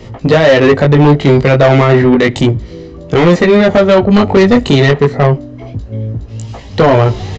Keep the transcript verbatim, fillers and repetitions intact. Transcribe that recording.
Já era, cadê meu time pra dar uma ajuda aqui? Vamos ver se ele vai fazer alguma coisa aqui, né, pessoal? Toma.